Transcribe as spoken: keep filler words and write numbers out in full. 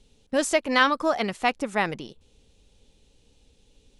Most economical and effective remedy.